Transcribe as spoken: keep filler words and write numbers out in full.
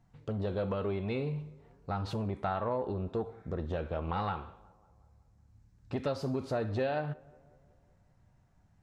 penjaga baru ini langsung ditaruh untuk berjaga malam. Kita sebut saja